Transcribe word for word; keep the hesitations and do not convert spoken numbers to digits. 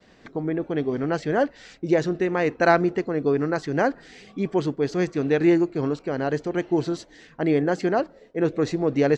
convenio con el gobierno nacional y ya es un tema de trámite con el gobierno nacional y por supuesto gestión de riesgo, que son los que van a dar estos recursos a nivel nacional. En los próximos días les